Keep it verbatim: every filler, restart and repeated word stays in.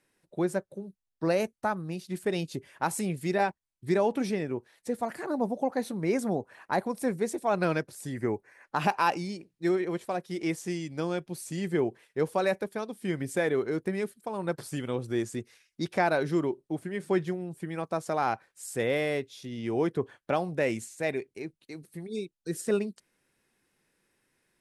coisa completamente diferente. Assim, vira, vira outro gênero. Você fala, caramba, vou colocar isso mesmo? Aí quando você vê, você fala, não, não é possível. Aí eu, eu vou te falar que esse não é possível. Eu falei até o final do filme, sério. Eu terminei o filme falando, não é possível um negócio desse. E, cara, juro, o filme foi de um filme nota, sei lá, sete, oito pra um dez. Sério, eu, eu, filme excelente.